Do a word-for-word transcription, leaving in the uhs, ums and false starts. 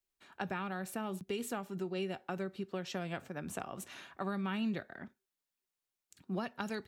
about ourselves based off of the way that other people are showing up for themselves. A reminder, what other